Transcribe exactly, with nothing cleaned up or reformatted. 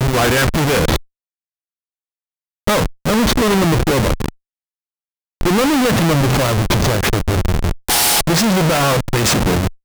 right after this. Oh, now let's go to number four button. But let me get to number five, which is actually good. This is about, basically,